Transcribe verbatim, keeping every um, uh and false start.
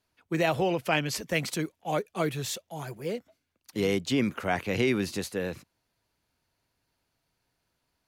with our Hall of Famers, thanks to I- Otis Eyewear. Yeah, Jim Cracker, he was just a...